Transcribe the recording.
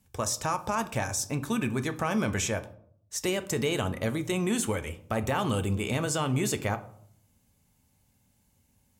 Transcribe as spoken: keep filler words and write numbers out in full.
plus top podcasts included with your Prime membership. Stay up to date on everything newsworthy by downloading the Amazon Music app